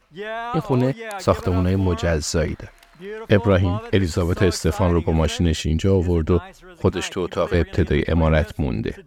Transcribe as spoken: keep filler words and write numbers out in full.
این خونه ساختمونه مجزایی ده. ابراهیم الیزابت استفان رو با ماشینش اینجا آورد و خودش تو اتاق ابتدای عمارت مونده.